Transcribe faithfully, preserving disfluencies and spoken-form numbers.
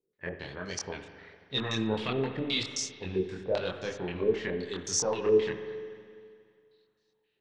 Okay, that makes sense. And then the final piece, and this has got to affect my emotion, is the celebration.